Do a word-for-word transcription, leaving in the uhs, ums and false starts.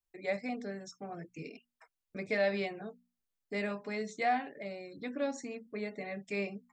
de viaje, entonces es como de que me queda bien, ¿no? Pero pues ya, eh, yo creo sí voy a tener que